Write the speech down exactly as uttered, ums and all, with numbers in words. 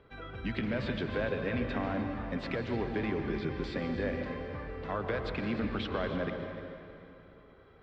You can message a vet at any time and schedule a video visit the same day. Our vets can even prescribe medication.